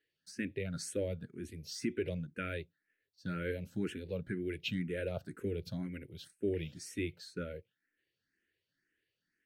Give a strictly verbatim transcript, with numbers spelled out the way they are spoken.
sent down a side that was insipid on the day. So, unfortunately, a lot of people would have tuned out after quarter time when it was forty to six. So,